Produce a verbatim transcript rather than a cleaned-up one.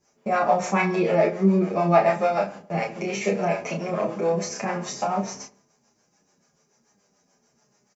Yeah, or find it like rude or whatever. Like they should like take note of those kind of stuff.